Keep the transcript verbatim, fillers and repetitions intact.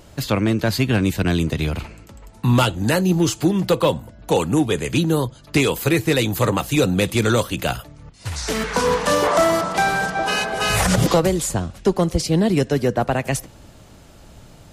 Tormentas y granizo en el interior. Magnanimus punto com, con V de vino, te ofrece la información meteorológica. Cobelsa, tu concesionario Toyota para Castilla.